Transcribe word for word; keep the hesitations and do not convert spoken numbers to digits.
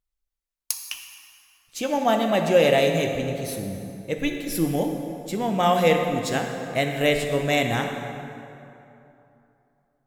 Chiemo mane ma ji ohero ahinya e piny Kisumu? E piny Kisumu, chiemo ma oher kucha en rech gomena.